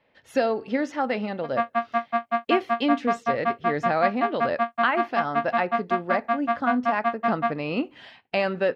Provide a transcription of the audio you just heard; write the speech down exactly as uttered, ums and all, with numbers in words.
So here's how they handled it. If interested, here's how I handled it. I found that I could directly contact the company and that